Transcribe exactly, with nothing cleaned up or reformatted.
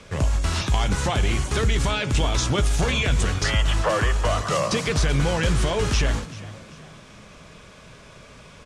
On Friday, thirty-five plus with free entrance. Beach Party Baco. Tickets and more info, check